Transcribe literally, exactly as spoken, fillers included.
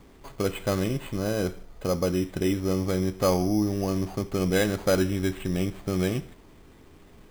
praticamente, né? Trabalhei três anos aí no Itaú e um ano no Santander, nessa área de investimentos também.